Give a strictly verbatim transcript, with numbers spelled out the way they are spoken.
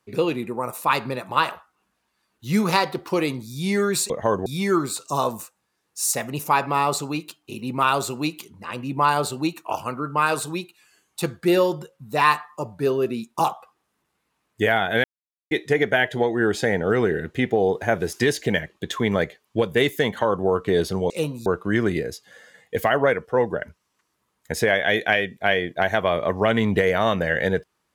ability to run a five-minute mile. You had to put in years, Hard years of seventy-five miles a week, eighty miles a week, ninety miles a week, one hundred miles a week to build that ability up. Yeah, and take it back to what we were saying earlier. People have this disconnect between like what they think hard work is and what and, work really is. If I write a program and say I I I, I have a, a running day on there and it's